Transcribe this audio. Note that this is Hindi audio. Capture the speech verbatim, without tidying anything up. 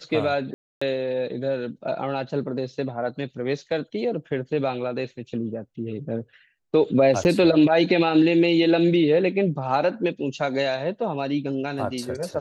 उसके हाँ बाद ए, इधर अरुणाचल प्रदेश से भारत में प्रवेश करती है और फिर से बांग्लादेश में चली जाती है इधर। तो वैसे तो अच्छा लंबाई के मामले में ये लंबी है, लेकिन भारत में पूछा गया है तो हमारी गंगा नदी अच्छा जो है अच्छा